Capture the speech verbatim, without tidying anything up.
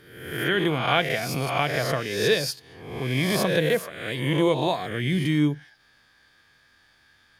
they're doing podcasts, and those podcasts already exist. Well, then you do something different, right? You do a blog, or you do